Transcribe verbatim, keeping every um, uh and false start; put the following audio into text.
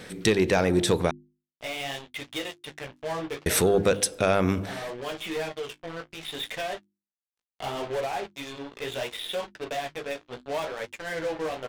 dilly-dally we talk about and to get it to conform to before, but um, uh, once you have those corner pieces cut, uh, what I do is I soak the back of it with water. I turn it over on the